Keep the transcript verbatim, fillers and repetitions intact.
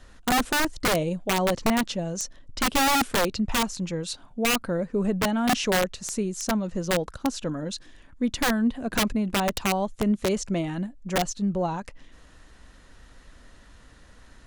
On the fourth day, while at Natchez, taking in freight and passengers, Walker, who had been on shore to see some of his old customers, returned, accompanied by a tall, thin-faced man, dressed in black,